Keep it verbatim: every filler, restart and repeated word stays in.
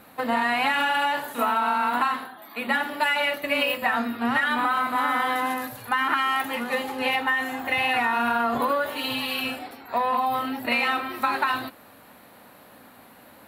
स्वाहा इदं गायत्रीदं नमः महामृत्युंजय मंत्रे आहुति ओम त्र्यंबकं